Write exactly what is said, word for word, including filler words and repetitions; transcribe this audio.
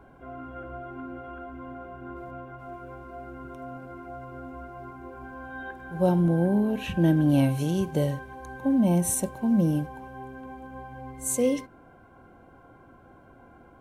O amor na minha vida começa comigo. Sei